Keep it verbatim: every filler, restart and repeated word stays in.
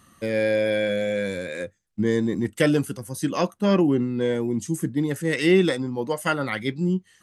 آه، ن- نتكلم في تفاصيل اكتر ون- ونشوف الدنيا فيها ايه، لان الموضوع فعلا عاجبني